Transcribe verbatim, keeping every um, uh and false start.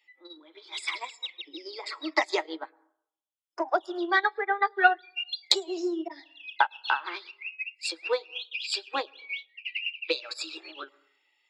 Mueve las alas y las junta hacia arriba. Como si mi mano fuera una flor. ¡Qué linda! Ah, ¡Ay! Se fue, se fue. Pero sigue revolviendo.